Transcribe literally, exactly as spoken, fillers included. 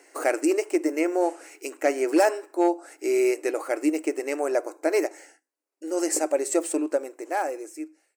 jardines que tenemos en Calle Blanco, eh, de los jardines que tenemos en la Costanera. No desapareció absolutamente nada, es decir,